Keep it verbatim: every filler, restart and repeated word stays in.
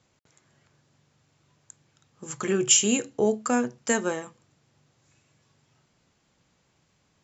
включи окко тв